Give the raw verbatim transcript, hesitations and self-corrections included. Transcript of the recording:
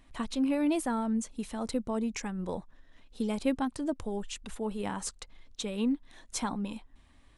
Catching her in his arms, he felt her body tremble. He led her back to the porch before he asked, "Jane, tell me,